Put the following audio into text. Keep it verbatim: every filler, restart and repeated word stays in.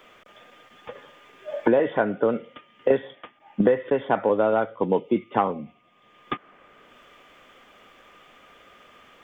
Pleasanton es veces apodada como Pit Town.